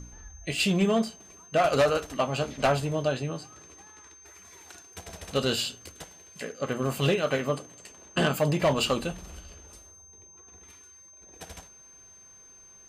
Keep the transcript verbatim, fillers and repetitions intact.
Ik zie niemand. Daar, daar, daar, laat maar zijn. Daar is niemand, daar is niemand. Dat is... Oké, we worden van links... Oké, want... Van die kant beschoten.